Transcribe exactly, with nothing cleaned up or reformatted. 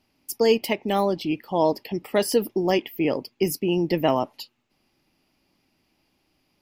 Display technology called compressive light field is being developed.